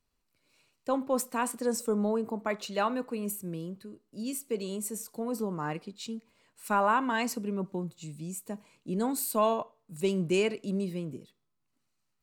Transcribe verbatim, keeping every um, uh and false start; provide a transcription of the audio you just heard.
Então, postar se transformou em compartilhar o meu conhecimento e experiências com o slow marketing, falar mais sobre o meu ponto de vista e não só vender e me vender.